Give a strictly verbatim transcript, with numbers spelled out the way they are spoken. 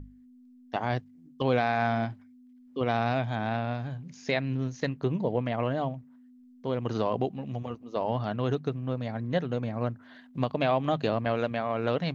Trời ơi, tôi là tôi là hả sen sen cứng của con mèo luôn đấy không. Tôi là một rổ bụng một, một rổ hả nuôi thú cưng nuôi mèo nhất là nuôi mèo luôn. Mà có mèo ông nó kiểu mèo là mèo lớn hay